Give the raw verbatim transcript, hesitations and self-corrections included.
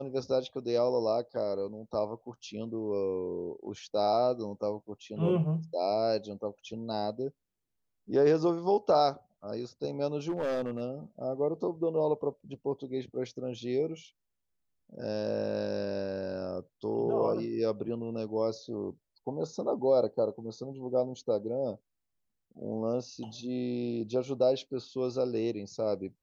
A universidade que eu dei aula lá, cara, eu não tava curtindo o, o estado, não tava curtindo uhum. a universidade, não tava curtindo nada. E aí resolvi voltar. Aí isso tem menos de um ano, né? Agora eu tô dando aula pra, de português para estrangeiros. É, tô aí abrindo um negócio, começando agora, cara, começando a divulgar no Instagram um lance de, de ajudar as pessoas a lerem, sabe?